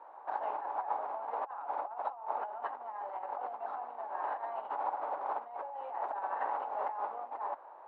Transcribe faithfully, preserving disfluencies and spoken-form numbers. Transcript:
เคยแบบโดนหรือเปล่าหรือว่าพอเราต้องทำงานแล้วก็เลยไม่ค่อยมีเวลาให้แม่ก็เลยอยากจะหากิจกรรมร่วมกัน